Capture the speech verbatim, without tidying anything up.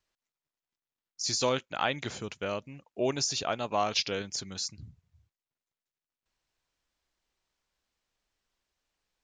Sie sollten eingeführt werden, ohne sich einer Wahl stellen zu müssen.